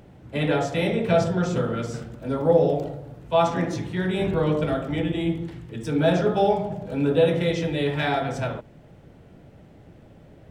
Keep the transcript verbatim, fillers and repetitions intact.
and outstanding customer service and their role fostering security and growth in our community. It's immeasurable, and the dedication they have has had